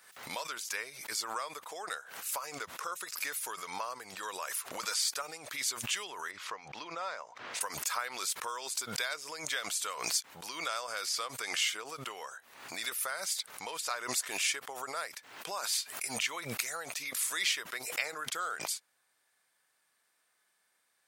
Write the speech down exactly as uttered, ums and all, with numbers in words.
Mother's Day is around the corner. Find the perfect gift for the mom in your life with a stunning piece of jewelry from Blue Nile. From timeless pearls to dazzling gemstones, Blue Nile has something she'll adore. Need it fast? Most items can ship overnight. Plus, enjoy guaranteed free shipping and returns.